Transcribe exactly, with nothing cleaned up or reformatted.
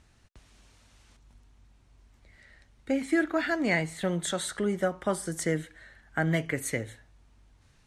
Beth yw'r gwahaniaeth rhwng trosglwyddo positif a negatif?